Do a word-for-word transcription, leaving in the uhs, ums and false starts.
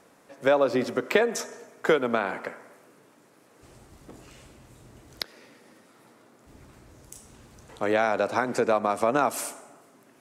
wel eens iets bekend kunnen maken. Nou ja, dat hangt er dan maar vanaf.